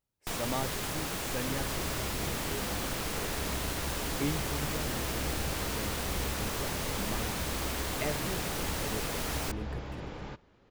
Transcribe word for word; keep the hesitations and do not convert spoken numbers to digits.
ꯁꯃꯥꯖꯀꯤ ꯁꯟꯌꯥꯁꯤ ꯏꯪ ꯀꯨꯝꯖꯥ ꯂꯤꯁꯤꯡ ꯑꯃꯒ ꯆꯃꯥꯄꯟ ꯍꯨꯝꯐꯨꯇꯔꯥ ꯃꯉꯥ ꯑꯦꯚꯔꯦꯁꯠ ꯑꯗꯨ ꯂꯤꯡꯈꯠꯈꯤ꯫